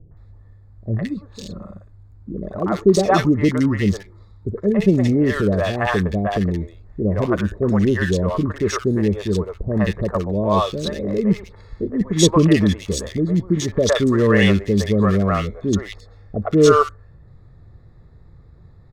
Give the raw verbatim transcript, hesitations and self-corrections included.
And this, uh, you know, obviously that would be a good reason. If anything near to that happened back in the, you know, one hundred twenty years ago, I'm pretty sure Phineas would have penned a couple laws saying, hey, maybe, maybe you should look into these things. Maybe you should just have free reign and these things running around the streets. I'm sure